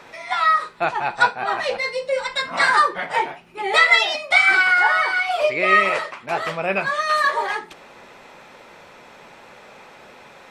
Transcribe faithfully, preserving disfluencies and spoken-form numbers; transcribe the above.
La! Patay na dito yung atat tao! Nanay, Inday! Sige, na, tumara na.